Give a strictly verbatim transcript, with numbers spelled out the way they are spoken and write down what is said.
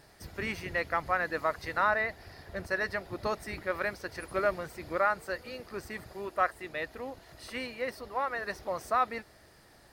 sprijine campania de vaccinare. Înțelegem cu toții că vrem să circulăm în siguranță, inclusiv cu taximetru, și ei sunt oameni responsabili.